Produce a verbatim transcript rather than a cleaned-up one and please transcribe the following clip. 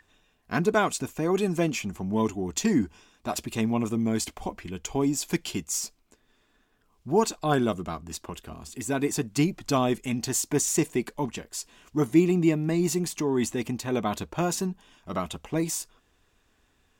and about the failed invention from World War Two that became one of the most popular toys for kids. What I love about this podcast is that it's a deep dive into specific objects, revealing the amazing stories they can tell about a person, about a place,